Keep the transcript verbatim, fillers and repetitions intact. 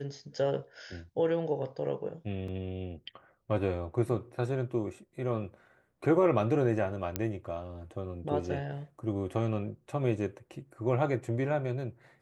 진짜 음, 어려운 것 같더라고요. 음, 맞아요. 그래서 사실은 또 시- 이런 결과를 만들어내지 않으면 안 되니까 저는 또 이제 맞아요. 그리고 저는 처음에 이제 특히 그걸 하게 준비를 하면은